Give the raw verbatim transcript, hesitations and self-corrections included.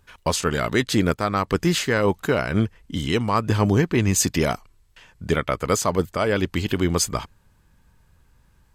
ඔස්ට්‍රේලියාවේ චීන තානාපති ෂියාව් කර්න් ඊයේ මාධ්‍ය හමුවේ පෙනී සිටියා. දෙරට අතර සබඳතා යළි පිහිටවීම සඳහා